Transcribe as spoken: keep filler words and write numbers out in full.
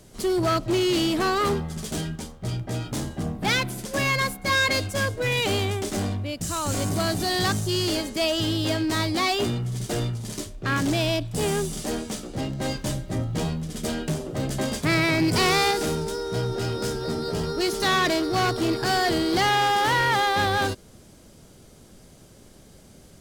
To walk me home. That's when I started to grin, because it was the luckiest day of my life. I met him, and as we started walking alone,